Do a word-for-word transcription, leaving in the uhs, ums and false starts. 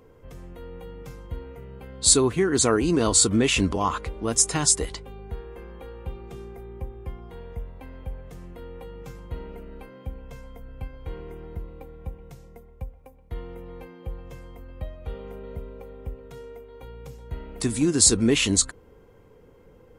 So here is our email submission block. Let's test it. To view the submissions,